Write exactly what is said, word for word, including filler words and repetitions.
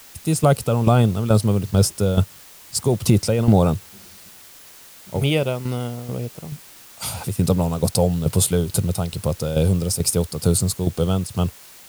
Slaktar online är väl den som har vunnit mest uh, scope-titlar genom åren. Och mer än, uh, vad heter den? Jag vet inte om någon har gått om det på slutet med tanke på att det är hundrasextioåtta tusen scope-events, men